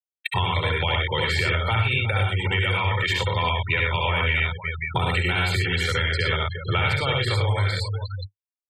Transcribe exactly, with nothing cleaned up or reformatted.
hankalepaikkoja siellä vähintään niiden arkistokaappien avaimia. Ainakin näin silmissä siellä lähes kaikissa huoneissa.